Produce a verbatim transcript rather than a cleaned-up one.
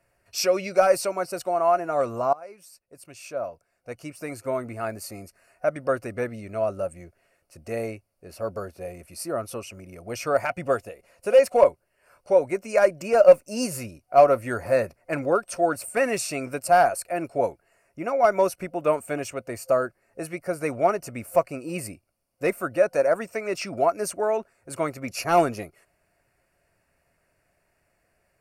show you guys so much that's going on in our lives. It's Michelle that keeps things going behind the scenes. Happy birthday, baby. You know I love you. Today is her birthday. If you see her on social media, wish her a happy birthday. Today's quote, quote, get the idea of easy out of your head and work towards finishing the task, end quote. You know why most people don't finish what they start? Is because they want it to be fucking easy. They forget that everything that you want in this world is going to be challenging.